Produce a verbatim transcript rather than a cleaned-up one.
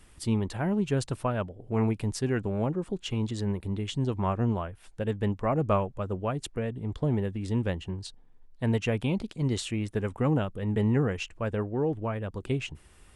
seem entirely justifiable when we consider the wonderful changes in the conditions of modern life that have been brought about by the widespread employment of these inventions, and the gigantic industries that have grown up and been nourished by their worldwide application.